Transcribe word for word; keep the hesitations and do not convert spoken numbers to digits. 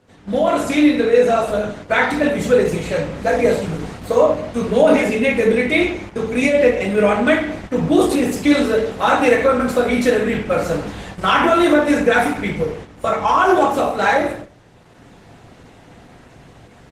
more seen in the ways of uh, practical visualization that he has to do. So, to know his innate ability, to create an environment, to boost his skills are the requirements for each and every person. Not only for these graphic people, for all walks of life,